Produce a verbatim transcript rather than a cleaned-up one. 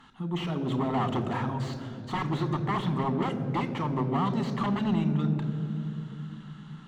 I wish I was well out of the house, so it was at the bottom of a wet ditch on the wildest common in England.